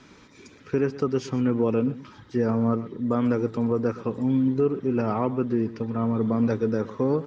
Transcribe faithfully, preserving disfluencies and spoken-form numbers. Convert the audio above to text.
ফেরেশতাদের সামনে বলেন যে আমার বান্দাকে তোমরা দেখো, উনজুর ইলা আবদি, তোমরা আমার বান্দাকে দেখো,